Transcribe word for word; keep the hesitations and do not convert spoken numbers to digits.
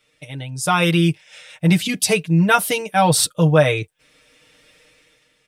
and anxiety. And if you take nothing else away,